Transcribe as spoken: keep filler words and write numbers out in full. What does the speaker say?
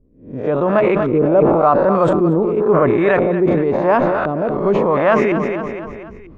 ਜਦੋਂ ਮੈਂ ਇੱਕ ਦੁਰਲਭ ਪੁਰਾਤਨ ਵਸਤੂ ਨੂੰ ਇੱਕ ਵੱਡੀ ਰਕਮ ਵਿੱਚ ਵੇਚਿਆ ਤਾਂ ਮੈਂ ਖੁਸ਼ ਹੋ ਗਿਆ ਸੀ।